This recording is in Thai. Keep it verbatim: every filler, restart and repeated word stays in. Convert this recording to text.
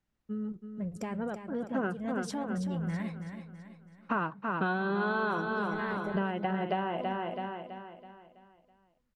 เหมือนกันว่าแบบเออถ้าค่ะกินแล้วจะชอบเหมือนหญิงนะค่ะอ่าหญิงอาจจะได้ได้ได้ได้ได้